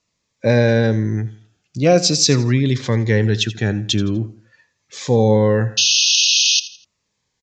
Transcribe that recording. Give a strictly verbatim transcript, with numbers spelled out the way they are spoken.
Um, yeah, it's it's a really fun game that you can do for